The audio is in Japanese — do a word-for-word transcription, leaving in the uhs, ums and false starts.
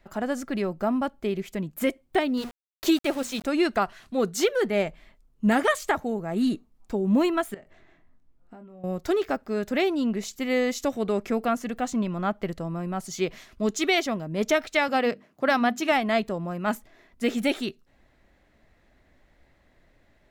体作りを頑張っている人に絶対に聞いてほしいというか、もうジムで流した方がいいと思います。あのとにかくトレーニングしてる人ほど共感する歌詞にもなってると思いますし、モチベーションがめちゃくちゃ上がる、これは間違いないと思います。ぜひぜひ